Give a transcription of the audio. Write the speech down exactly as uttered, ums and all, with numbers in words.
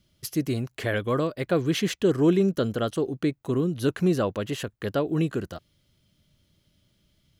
स्थितींत खेळगडो एका विशिश्ट रोलिंग तंत्राचो उपेग करून जखमी जावपाची शक्यताय उणी करता.